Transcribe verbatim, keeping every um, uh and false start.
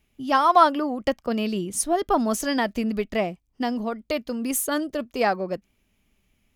ಯಾವಾಗ್ಲೂ ಊಟದ್ ಕೊನೆಲಿ ಸ್ವಲ್ಪ ಮೊಸ್ರನ್ನ ತಿಂದ್ಬಿಟ್ರೆ ನಂಗ್ ಹೊಟ್ಟೆ ತುಂಬಿ ಸಂತೃಪ್ತಿ ಆಗೋಗತ್ತೆ.